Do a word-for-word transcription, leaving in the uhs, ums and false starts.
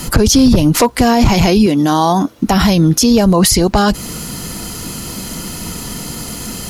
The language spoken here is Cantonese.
佢知盈福街係喺元朗，但係唔知有冇小巴。